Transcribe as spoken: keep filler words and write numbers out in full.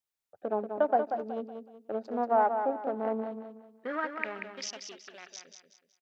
którą prowadzili rozmowa półtonami była grą wysokiej klasy.